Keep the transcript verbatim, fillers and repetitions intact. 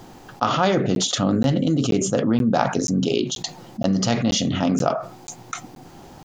A higher pitched tone then indicates that ringback is engaged, and the technician hangs up.